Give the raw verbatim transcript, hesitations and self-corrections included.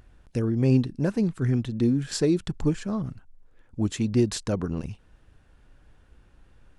There remained nothing for him to do save to push on, which he did stubbornly.